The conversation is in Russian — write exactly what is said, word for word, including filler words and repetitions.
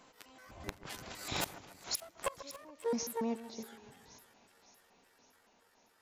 смерти.